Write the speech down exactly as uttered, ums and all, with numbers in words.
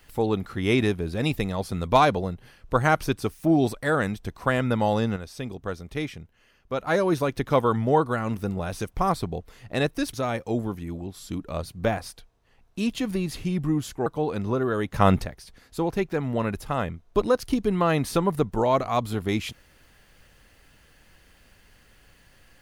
full and creative as anything else in the Bible, and perhaps it's a fool's errand to cram them all in in a single presentation. But I always like to cover more ground than less if possible, and at this eye overview will suit us best. Each of these Hebrew historical and literary contexts, so we'll take them one at a time, but let's keep in mind some of the broad observations.